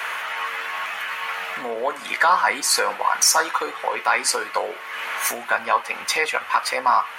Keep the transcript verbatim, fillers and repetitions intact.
我而家喺上環西區海底隧道附近有停車場泊車嗎？